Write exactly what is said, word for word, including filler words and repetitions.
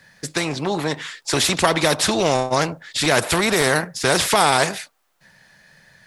things moving. So she probably got two on. She got three there. So that's five.